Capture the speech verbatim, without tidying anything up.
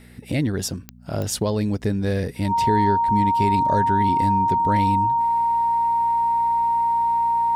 aneurysm, uh, swelling within the anterior communicating artery in the brain.